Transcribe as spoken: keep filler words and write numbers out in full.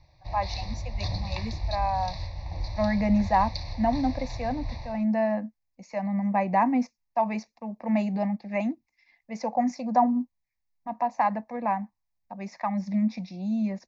com a agência, ver com eles para organizar. Não, não para esse ano, porque eu ainda, esse ano não vai dar, mas talvez para o meio do ano que vem, ver se eu consigo dar um, uma passada por lá. Talvez ficar uns vinte dias,